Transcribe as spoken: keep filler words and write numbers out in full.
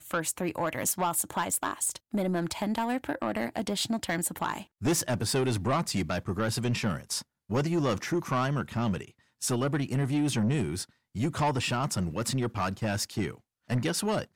First three orders while supplies last. Minimum ten dollars per order. Additional terms apply. This episode is brought to you by Progressive Insurance. Whether you love true crime or comedy, celebrity interviews or news, you call the shots on what's in your podcast queue. And guess what?